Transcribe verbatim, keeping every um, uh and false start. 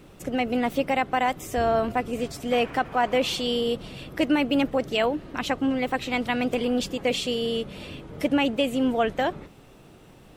Cât mai bine la fiecare aparat să îmi fac exercițiile cap-coadă și cât mai bine pot eu, așa cum le fac și în antrenamente, liniștită și cât mai dezvoltă.